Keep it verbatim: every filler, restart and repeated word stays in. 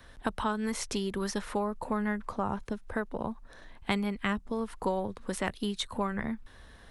Upon the steed was a four-cornered cloth of purple, and an apple of gold was at each corner.